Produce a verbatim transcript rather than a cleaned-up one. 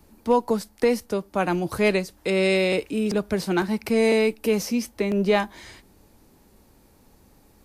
pocos textos para mujeres eh, y los personajes que, que existen ya